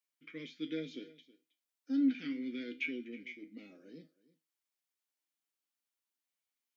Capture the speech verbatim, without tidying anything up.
across the desert, and how their children should marry.